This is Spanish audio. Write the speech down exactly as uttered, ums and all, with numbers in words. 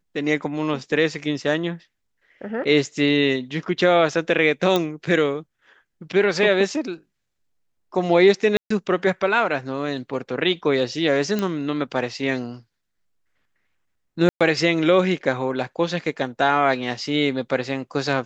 tenía como unos trece quince años. Ajá. Este, yo escuchaba bastante reggaetón, pero, pero o sea, a veces, como ellos tienen sus propias palabras, ¿no? En Puerto Rico y así, a veces no, no me parecían, no me parecían lógicas o las cosas que cantaban y así, me parecían cosas